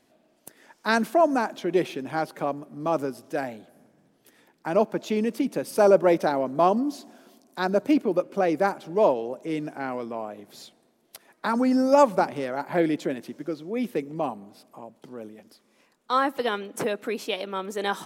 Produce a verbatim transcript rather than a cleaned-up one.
And from that tradition has come Mother's Day, an opportunity to celebrate our mums and the people that play that role in our lives. And we love that here at Holy Trinity because we think mums are brilliant. I've begun to appreciate mums in a